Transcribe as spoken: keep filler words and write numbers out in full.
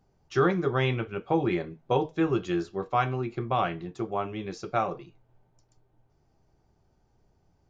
During the reign of Napoleon, both villages were finally combined into one municipality.